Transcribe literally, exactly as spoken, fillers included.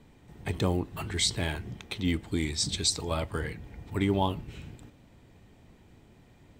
I don't understand. Could you please just elaborate? What do you want?